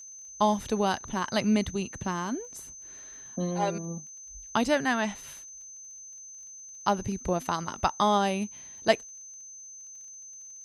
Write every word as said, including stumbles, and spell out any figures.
after work plan, like midweek plans. Mm. Um, I don't know if other people have found that, but I like